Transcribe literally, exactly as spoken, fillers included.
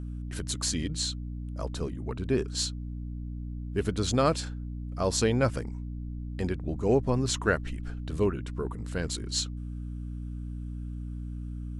If it succeeds, I'll tell you what it is. If it does not, I'll say nothing, and it will go upon the scrap heap devoted to broken fancies.